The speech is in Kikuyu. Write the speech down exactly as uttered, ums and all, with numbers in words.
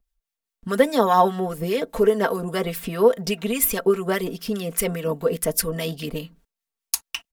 Muthenya wa umuthi kuri na urugari fiu, degree cia urugari ikinyite mirongo itatu na igiri.